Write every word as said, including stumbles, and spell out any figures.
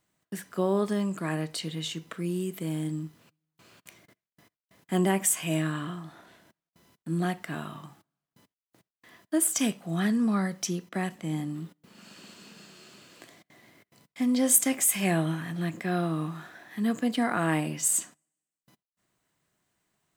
with golden gratitude as you breathe in and exhale and let go. Let's take one more deep breath in and just exhale and let go and open your eyes.